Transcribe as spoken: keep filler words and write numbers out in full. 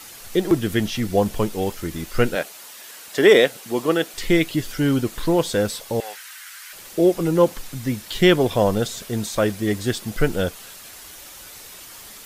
into a DaVinci one point oh three D printer. Today we're going to take you through the process of opening up the cable harness inside the existing printer